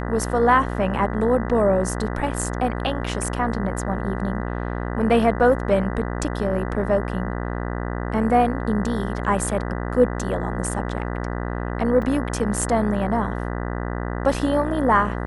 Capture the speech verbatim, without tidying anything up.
was for laughing at Lord Borrow's depressed and anxious countenance one evening, when they had both been particularly provoking. And then, indeed, I said a good deal on the subject, and rebuked him sternly enough. But he only laughed